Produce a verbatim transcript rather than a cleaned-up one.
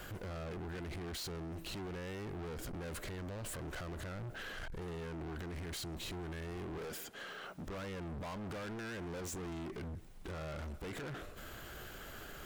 Uh, we're going to hear some Q and A with Nev Campbell from Comic-Con, and we're going to hear some Q and A with Brian Baumgartner and Leslie uh, Baker.